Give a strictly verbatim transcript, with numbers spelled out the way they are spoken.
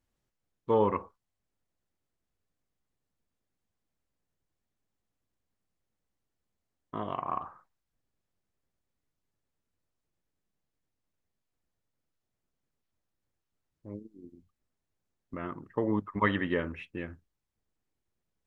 Doğru. Aa, ben çok uydurma gibi gelmişti ya.